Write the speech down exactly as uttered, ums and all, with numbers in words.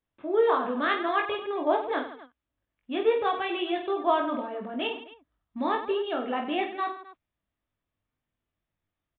फुलहरूमा नटेक्नुहोस् न। यदि तपाईँले यसो गर्नुभयो भने म तिनीहरूलाई बेच्न